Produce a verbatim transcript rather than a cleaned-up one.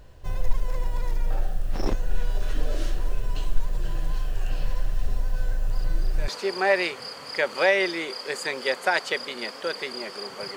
Știi, Mary, că văilii îs înghețat, ce bine, tot e negru.